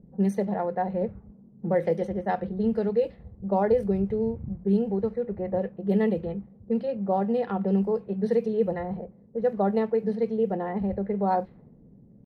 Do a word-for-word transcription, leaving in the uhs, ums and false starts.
से भरा होता है, बट जैसे जैसे आप हीलिंग करोगे God is going to bring both of you together again and again, क्योंकि गॉड ने आप दोनों को एक दूसरे के लिए बनाया है। तो जब गॉड ने आपको एक दूसरे के लिए बनाया है तो फिर वो आप